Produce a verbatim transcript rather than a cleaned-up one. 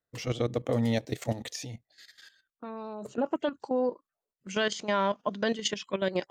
Proszę o dopełnienie tej funkcji. Na początku września odbędzie się szkolenie